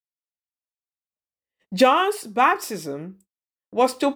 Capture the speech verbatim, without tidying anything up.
John's baptism was to